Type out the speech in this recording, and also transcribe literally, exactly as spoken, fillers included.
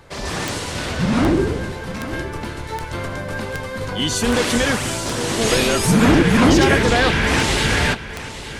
一瞬で決める。これが全てのフィニッシャーだけだよ。